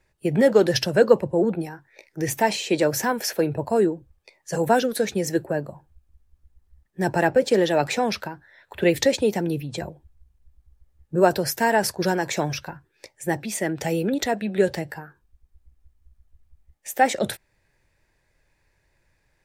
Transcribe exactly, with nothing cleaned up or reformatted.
Jednego deszczowego popołudnia, gdy Staś siedział sam w swoim pokoju, zauważył coś niezwykłego. Na parapecie leżała książka, której wcześniej tam nie widział. Była to stara skórzana książka z napisem Tajemnicza biblioteka. Staś otworzył